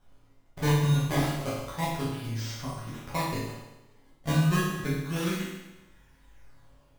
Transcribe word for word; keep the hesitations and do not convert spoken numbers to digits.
Open up the copper keys from his pocket and look the great